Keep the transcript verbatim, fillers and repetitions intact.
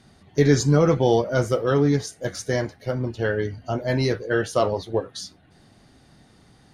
It is notable as the earliest extant commentary on any of Aristotle's works.